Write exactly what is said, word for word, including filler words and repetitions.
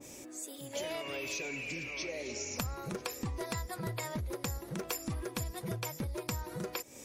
Generation D Js.